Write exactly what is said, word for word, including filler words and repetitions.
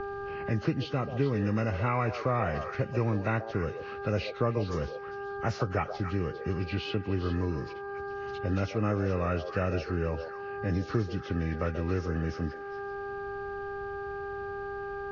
and couldn't stop doing no matter how I tried, kept going back to it, that I struggled with. I forgot to do it. It was just simply removed. And that's when I realized God is real, and he proved it to me by delivering me from